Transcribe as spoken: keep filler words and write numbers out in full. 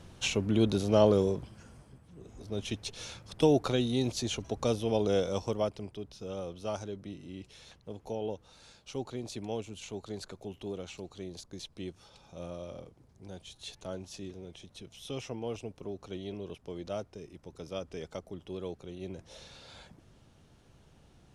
Щоб люди знали, значить, хто українці, щоб показували хорватам тут в Загребі і навколо, що українці можуть, що українська культура, що український спів, значить, танці, значить, все, що можна про Україну розповідати і показати, яка культура України.